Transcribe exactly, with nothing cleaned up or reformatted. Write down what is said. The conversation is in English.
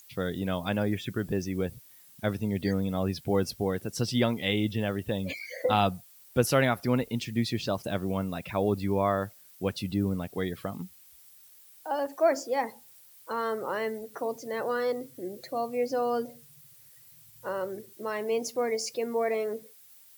for, you know, I know you're super busy with everything you're doing and all these board sports at such a young age and everything. Uh, but starting off, do you want to introduce yourself to everyone, like how old you are, what you do, and like where you're from? Uh, of course, yeah. Um, I'm Colton Etwine. I'm twelve years old. Um, my main sport is skimboarding.